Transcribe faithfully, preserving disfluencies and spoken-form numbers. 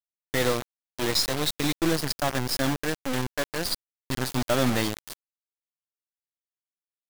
però les seues pel·lícules estaven sempre ben fetes i resultaven belles.